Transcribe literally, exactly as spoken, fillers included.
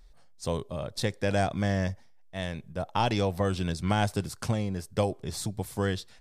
So uh, check that out, man. And the audio version is mastered. It's clean. It's dope. It's super fresh.